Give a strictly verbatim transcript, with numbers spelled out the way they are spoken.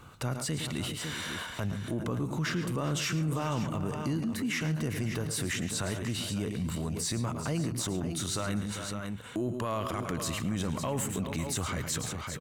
Tatsächlich, an Opa gekuschelt war es schön warm, aber irgendwie scheint der Winter zwischenzeitlich hier im Wohnzimmer eingezogen zu sein. Opa rappelt sich mühsam auf und geht zur Heizung.